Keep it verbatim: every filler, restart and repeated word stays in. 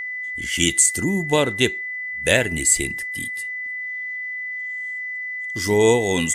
Жетістіру бар деп бәріне сендік дейді. Жоқ,